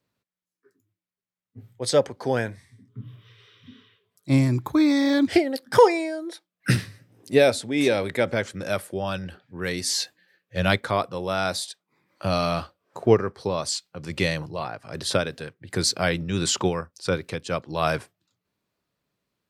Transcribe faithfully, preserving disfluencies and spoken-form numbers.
What's up with Quinn? And Quinn. And Quins. Yes, we uh, we got back from the F one race, and I caught the last uh, quarter plus of the game live. I decided to, because I knew the score, decided to catch up live.